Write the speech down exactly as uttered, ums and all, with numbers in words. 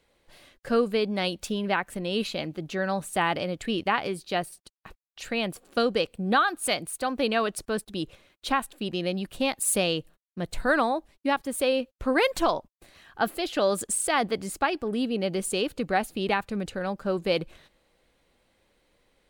COVID nineteen vaccination, the journal said in a tweet, that is just transphobic nonsense. Don't they know it's supposed to be chest feeding? And you can't say maternal, you have to say parental. Officials said that despite believing it is safe to breastfeed after maternal COVID